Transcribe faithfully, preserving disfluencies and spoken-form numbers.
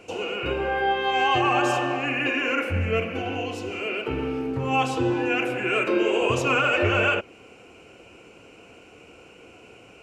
Was mir für Lose